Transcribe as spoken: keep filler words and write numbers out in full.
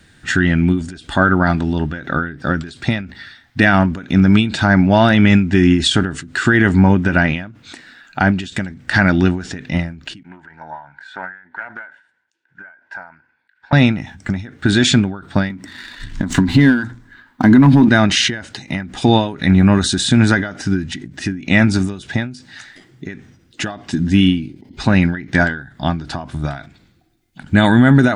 tree and move this part around a little bit, or, or this pin down. But in the meantime, while I'm in the sort of creative mode that I am, I'm just going to kind of live with it and keep moving along. So I'm going to grab that, that um, plane, I'm going to hit position the work plane, and from here, I'm going to hold down shift and pull out, and you'll notice as soon as I got to the to the ends of those pins, it dropped the plane right there on the top of that. Now remember that